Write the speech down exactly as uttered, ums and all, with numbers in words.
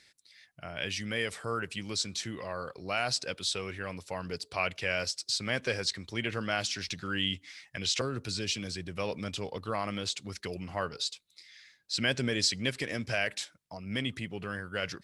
Uh, as you may have heard, if you listened to our last episode here on the Farm Bits podcast, Samantha has completed her master's degree and has started a position as a developmental agronomist with Golden Harvest. Samantha made a significant impact on many people during her graduate